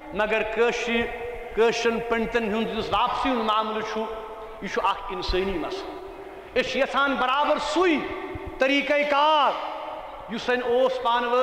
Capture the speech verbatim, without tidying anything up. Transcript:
मगर कशरन पंडितन हुंद वापसी हुंद मामल यह इंसानी मसला यहान बराबर सुई तरीक़ कार पान